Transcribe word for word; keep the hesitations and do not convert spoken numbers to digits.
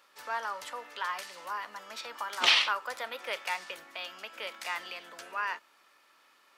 ว่าเราโชคร้ายหรือว่ามันไม่ใช่เพราะเราเราก็จะไม่เกิดการเปลี่ยนแปลงไม่เกิดการเรียนรู้ว่า